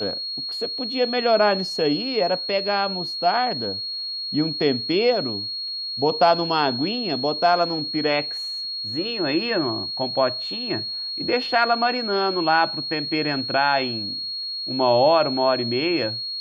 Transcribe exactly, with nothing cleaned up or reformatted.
O que você podia melhorar nisso aí era pegar a mostarda e um tempero, botar numa aguinha, botar ela num pirexzinho aí, uma compotinha, e deixar ela marinando lá para o tempero entrar em uma hora, uma hora e meia.